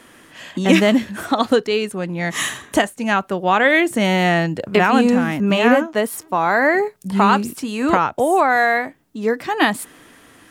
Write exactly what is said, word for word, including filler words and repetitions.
Yeah. And then all the days when you're testing out the waters and if Valentine. If you've made yeah. it this far, props you, to you. Props. Or you're kind of